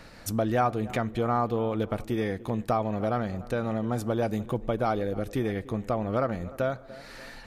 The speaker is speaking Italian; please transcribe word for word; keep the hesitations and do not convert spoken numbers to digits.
sbagliato in campionato le partite che contavano veramente, non ha mai sbagliato in Coppa Italia le partite che contavano veramente,